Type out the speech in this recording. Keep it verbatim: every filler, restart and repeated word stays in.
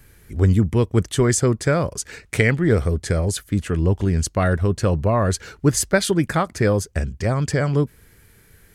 when you book with Choice Hotels. Cambria Hotels feature locally inspired hotel bars with specialty cocktails and downtown locations.